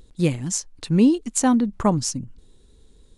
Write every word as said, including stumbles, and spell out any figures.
Yes, to me it sounded promising.